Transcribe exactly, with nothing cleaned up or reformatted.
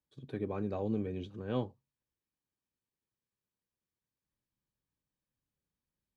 도 되게 많이 나오는 메뉴잖아요.